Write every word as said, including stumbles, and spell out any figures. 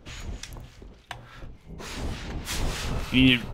You need